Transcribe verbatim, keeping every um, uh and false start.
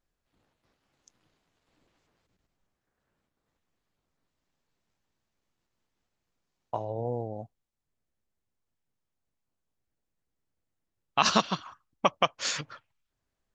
哦，啊，